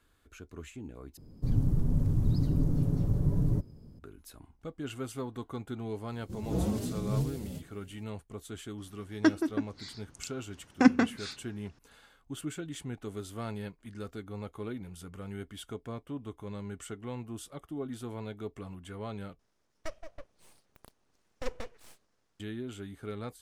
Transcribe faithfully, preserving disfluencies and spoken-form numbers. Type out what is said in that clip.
Przeprosiny ojca bylcom. Papież wezwał do kontynuowania pomocy ocalałym i ich rodzinom w procesie uzdrowienia z traumatycznych przeżyć, które doświadczyli. Usłyszeliśmy to wezwanie i dlatego na kolejnym zebraniu episkopatu dokonamy przeglądu zaktualizowanego planu działania. Mam nadzieję, że ich relacje